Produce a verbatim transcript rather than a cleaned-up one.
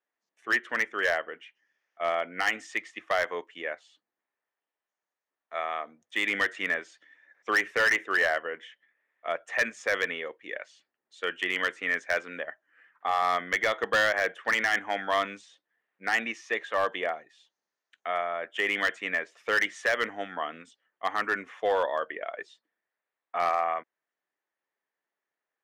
three twenty-three average, uh, nine sixty-five O P S. Um, J D Martinez, three thirty-three average, uh, ten seventy O P S. So J D Martinez has him there. Um, Miguel Cabrera had twenty-nine home runs, ninety-six R B Is. Uh, J D Martinez, thirty-seven home runs, one hundred four R B Is. Um,